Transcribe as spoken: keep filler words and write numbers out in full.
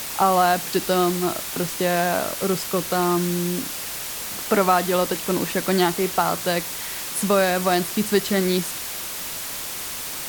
ale přitom prostě Rusko tam provádělo teď už jako nějaký pátek svoje vojenské cvičení.